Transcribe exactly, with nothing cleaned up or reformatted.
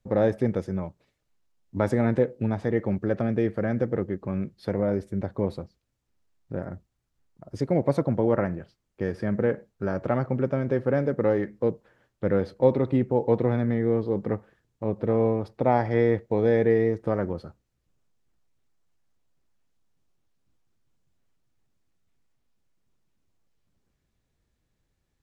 temporada distinta, sino básicamente una serie completamente diferente, pero que conserva distintas cosas. O sea, así como pasa con Power Rangers, que siempre la trama es completamente diferente, pero hay, ot- pero es otro equipo, otros enemigos, otros, otros trajes, poderes, toda la cosa.